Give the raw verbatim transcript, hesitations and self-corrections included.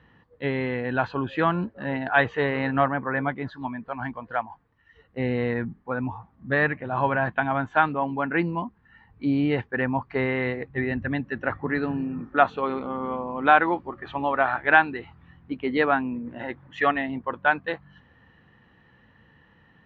eh, la solución eh, a ese enorme problema que en su momento nos encontramos. Eh, podemos ver que las obras están avanzando a un buen ritmo y esperemos que, evidentemente, transcurrido un plazo largo, porque son obras grandes y que llevan ejecuciones importantes,